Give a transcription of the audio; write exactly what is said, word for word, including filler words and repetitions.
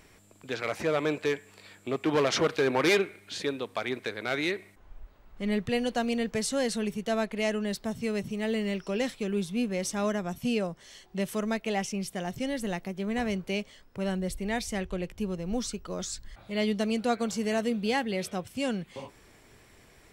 Desgraciadamente, no tuvo la suerte de morir siendo pariente de nadie. En el Pleno también el P S O E solicitaba crear un espacio vecinal en el Colegio Luis Vives, ahora vacío, de forma que las instalaciones de la calle Benavente puedan destinarse al colectivo de músicos. El Ayuntamiento ha considerado inviable esta opción.